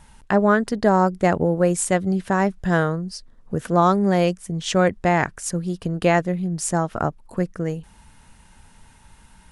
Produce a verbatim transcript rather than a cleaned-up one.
I want a dog that will weigh seventy-five pounds, with long legs and short back so he can gather himself up quickly.